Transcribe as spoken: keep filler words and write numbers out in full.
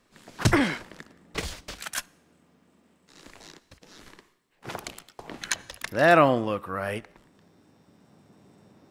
That don't look right.